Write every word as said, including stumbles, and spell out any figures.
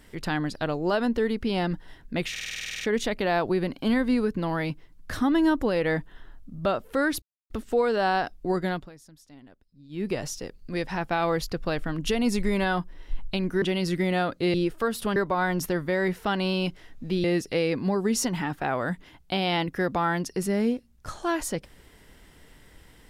your timers at eleven thirty p.m. Make sure to check it out. We have an interview with Nori coming up later. But first, before that, we're going to play some stand-up. You guessed it. We have half hours to play from Jenny Zagrino. And Jenny Zagrino is the first one. Greer Barnes, they're very funny. The is a more recent half hour. And Greer Barnes is a classic.